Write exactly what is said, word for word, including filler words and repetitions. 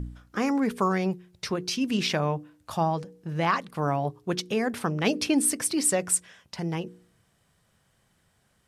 I am referring to a T V show called That Girl, which aired from nineteen sixty-six to nineteen